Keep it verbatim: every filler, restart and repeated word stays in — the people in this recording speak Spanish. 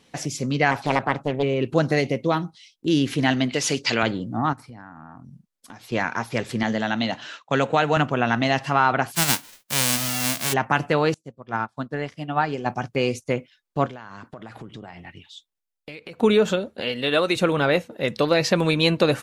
si se mira hacia la parte del puente de Tetuán y finalmente se instaló allí, ¿no? Hacia, hacia, hacia el final de la Alameda. Con lo cual, bueno, pues la Alameda estaba abrazada en la parte oeste por la Fuente de Génova y en la parte este por la, por la escultura de Larios. Es curioso, eh, lo hemos dicho alguna vez, eh, todo ese movimiento de